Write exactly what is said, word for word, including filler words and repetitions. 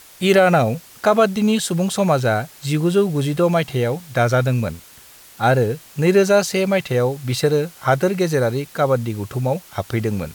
ईरानाव काबाड्डीनि सुबुं समाजा जिगुजौ गुजिद' मायथाइयाव दाजादोंमोन आरो नैरोजा से मायथाइयाव बिसोरो हादोर गेजेरारि काबाड्डी गौथुमाव हाबफैदोंमोन।